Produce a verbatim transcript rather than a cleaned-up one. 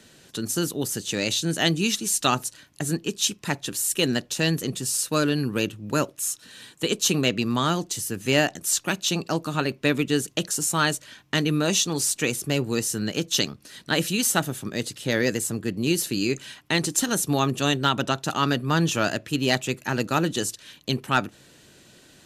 or situations and usually starts as an itchy patch of skin that turns into swollen red welts. The itching may be mild to severe, and scratching, alcoholic beverages, exercise and emotional stress may worsen the itching. Now, if you suffer from urticaria, there's some good news for you. And to tell us more, I'm joined now by Doctor Ahmed Manjra, a pediatric allergologist in private